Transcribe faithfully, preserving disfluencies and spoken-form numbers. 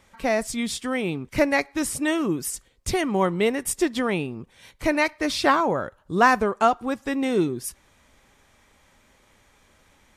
Podcast you stream. Connect the snooze. ten more minutes to dream. Connect the shower. Lather up with the news.